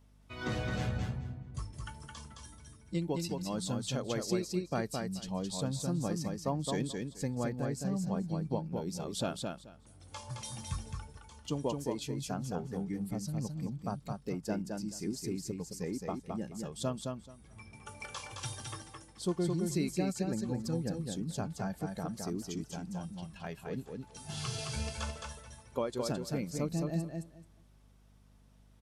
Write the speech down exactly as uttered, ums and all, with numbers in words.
英國前外相卓慧思拜前財相辛偉誠當選，成為第三位英國女首相。中國四川省瀘定縣發生六點八級地震，至少四十六死，百幾人受傷。數據顯示，加息令澳洲人選擇大幅減少住宅按揭貸款。各位早晨，歡迎收聽 S。